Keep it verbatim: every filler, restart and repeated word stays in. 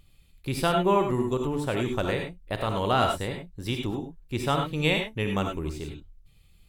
কিষাণগড় দুৰ্গটোৰ চাৰিওফালে এটা নলা আছে যিটো কিষাণ সিঙে নিৰ্মাণ কৰিছিল।